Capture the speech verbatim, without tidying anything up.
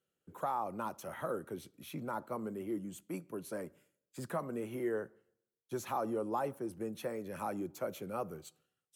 the crowd, not to her, because she's not coming to hear you speak per se. She's coming to hear just how your life has been changed and how you're touching others.